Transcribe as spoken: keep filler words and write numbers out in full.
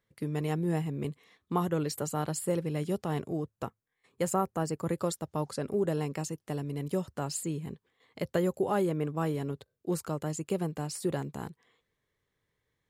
kymmeniä myöhemmin mahdollista saada selville jotain uutta, ja saattaisiko rikostapauksen uudelleen käsitteleminen johtaa siihen, että joku aiemmin vaiennut uskaltaisi keventää sydäntään